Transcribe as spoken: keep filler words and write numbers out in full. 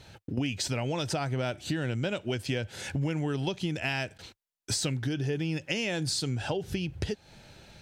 weeks that I want to talk about here in a minute with you when we're looking at some good hitting and some healthy pitch